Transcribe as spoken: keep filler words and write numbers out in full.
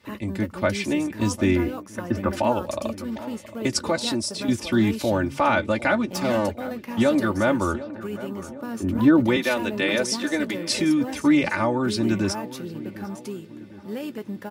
in good questioning is the is the follow-up. It's questions two, three, four, and five. Like I would tell younger members, you're way down the dais, you're going to be two, three hours into this.